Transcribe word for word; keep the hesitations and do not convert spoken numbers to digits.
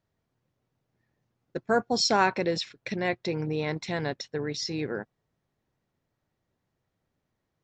The purple socket is for connecting the antenna to the receiver.